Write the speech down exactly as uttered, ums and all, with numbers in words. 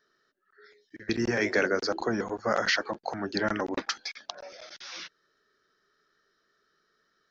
bibiliya igaragaza ko yehova ashaka ko mugirana ubucuti